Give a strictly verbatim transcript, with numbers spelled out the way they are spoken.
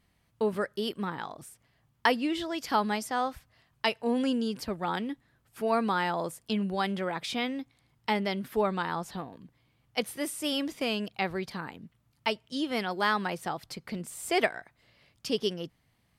over eight miles. I usually tell myself I only need to run four miles in one direction and then four miles home. It's the same thing every time. I even allow myself to consider taking a